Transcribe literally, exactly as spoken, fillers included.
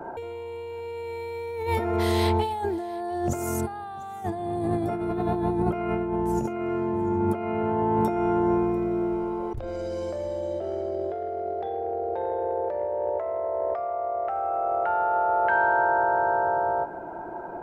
in the silence.